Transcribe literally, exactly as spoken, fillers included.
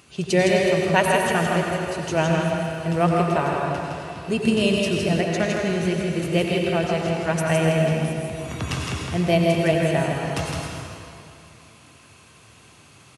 He journeyed from classic trumpet to drum and rock guitar, leaping into electronic music with his debut project Rasta Aliens, and then Brain Cell.